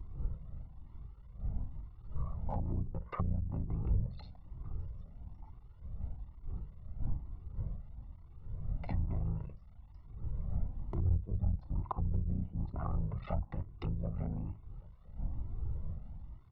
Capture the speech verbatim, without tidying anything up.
All the prayer begins. And then let's just have some conversations around the fact that things are very